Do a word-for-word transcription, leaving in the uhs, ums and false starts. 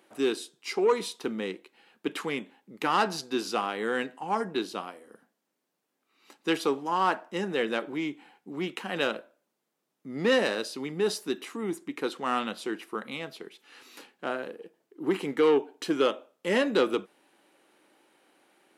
this choice to make between God's desire and our desire. There's a lot in there that we we kind of miss. We miss the truth because we're on a search for answers. Uh, we can go to the end of the